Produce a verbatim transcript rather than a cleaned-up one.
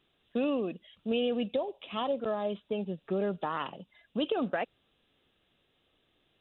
food, meaning we don't categorize things as good or bad. We can recognize